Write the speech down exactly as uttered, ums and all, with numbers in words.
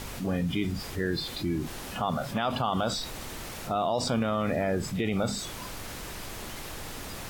when Jesus appears to Thomas. Now Thomas, uh, also known as Didymus,